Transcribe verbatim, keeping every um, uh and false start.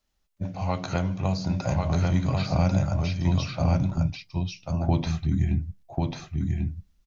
Ein paar Krempler sind ein häufiger Schaden an Stoßstangen und Kotflügeln.